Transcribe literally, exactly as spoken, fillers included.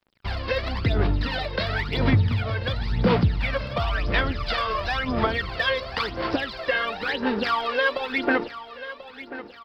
Legendary, feel like Larry, and we be on up the scope. Get a ball like Aaron Jones, let him run it down his throat. Touchdown, glasses on, Lambo leaving the